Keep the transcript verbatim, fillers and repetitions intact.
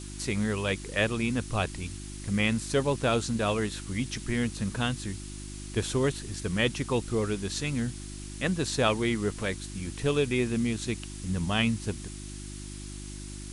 singer like Adelina Patti commands several thousand dollars for each appearance in concert. The source is the magical throat of the singer, and the salary reflects the utility of the music in the minds of the